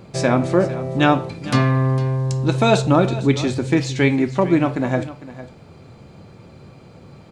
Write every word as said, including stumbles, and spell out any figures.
sound for it. Now, the first note, which is the fifth string, you're probably not going to have